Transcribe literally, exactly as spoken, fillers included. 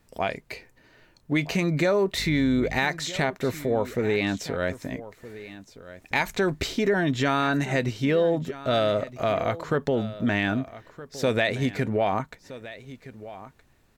Like, we can go to Acts chapter four for the answer, I think. After Peter and John had healed a, a, a crippled man so that he could walk,